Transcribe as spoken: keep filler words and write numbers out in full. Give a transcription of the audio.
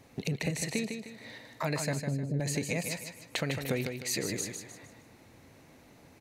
intensity on a Samsung Galaxy S twenty-three series.